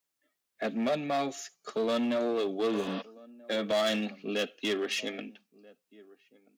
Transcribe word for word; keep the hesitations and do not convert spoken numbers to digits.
At Monmouth, Colonel William Irvine led the regiment.